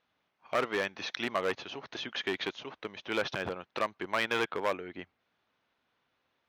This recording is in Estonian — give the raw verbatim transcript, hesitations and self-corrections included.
Harvey andis kliimakaitse suhtes ükskõikset suhtumist üles näidanud Trumpi mainele kõva löögi.